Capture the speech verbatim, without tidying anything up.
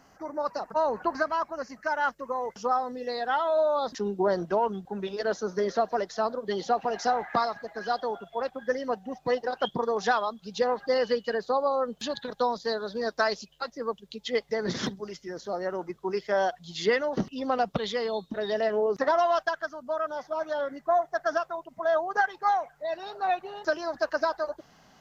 Турмота. О, тук за малко да си вкара автогол Жоао Милерао. Шунгуендон комбинира с Денислав Александров. Денислав Александров пада в наказателното поле. Тук дали има дуспа, играта продължава. Гиджеров не е заинтересован. Жълт картон се размина тази ситуация, въпреки че девет футболисти на Славия обиколиха Гидженов. Има напрежение определено. Сега нова атака за отбора на Славия. Никол в наказателното поле. Удар и гол! Един на един. Салинов наказателното